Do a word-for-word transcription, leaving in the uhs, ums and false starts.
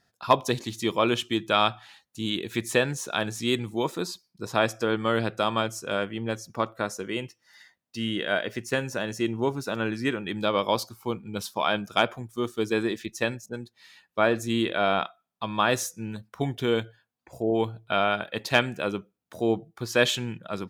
hauptsächlich die Rolle spielt da die Effizienz eines jeden Wurfes. Das heißt, Daryl Morey hat damals, äh, wie im letzten Podcast erwähnt, die äh, Effizienz eines jeden Wurfes analysiert und eben dabei herausgefunden, dass vor allem Dreipunktwürfe sehr, sehr effizient sind, weil sie äh, am meisten Punkte pro äh, Attempt, also pro Possession, also